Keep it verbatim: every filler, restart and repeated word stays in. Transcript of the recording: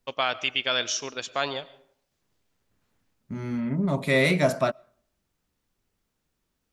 sopa típica del sur de España. Mm, ok, Gaspar.